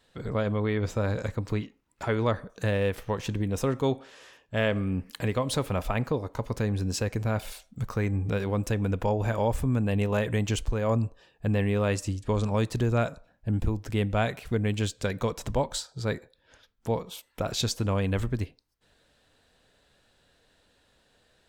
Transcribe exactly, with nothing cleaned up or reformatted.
let him away with a, a complete howler uh, for what should have been the third goal. Um, and he got himself in a fankle a couple of times in the second half. McLean, at one time when the ball hit off him and then he let Rangers play on and then realised he wasn't allowed to do that and pulled the game back when Rangers like, got to the box. It's like, what's that's just annoying everybody.